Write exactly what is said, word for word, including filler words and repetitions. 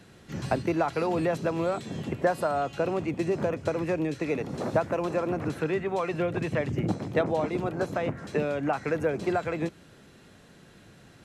आणि ती लाकडं ओली असल्यामुळं त्या कर्म इथे जे कर कर्मचारी नियुक्त केलेत त्या कर्मचाऱ्यांना दुसरी जी बॉडी जळत होती साईडची त्या बॉडीमधलं साईड लाकडं जळकी लाकडं घेऊन